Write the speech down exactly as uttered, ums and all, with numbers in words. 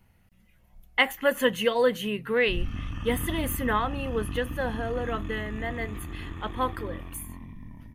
Experts of geology agree. Yesterday's tsunami was just the herald of the imminent apocalypse.